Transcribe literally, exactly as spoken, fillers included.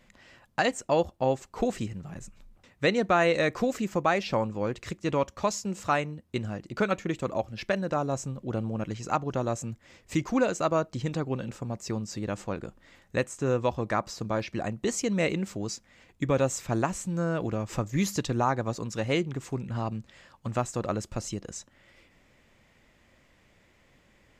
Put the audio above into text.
als auch auf Ko-fi hinweisen. Wenn ihr bei äh, Ko-fi vorbeischauen wollt, kriegt ihr dort kostenfreien Inhalt. Ihr könnt natürlich dort auch eine Spende dalassen oder ein monatliches Abo dalassen. Viel cooler ist aber die Hintergrundinformationen zu jeder Folge. Letzte Woche gab es zum Beispiel ein bisschen mehr Infos über das verlassene oder verwüstete Lager, was unsere Helden gefunden haben und was dort alles passiert ist.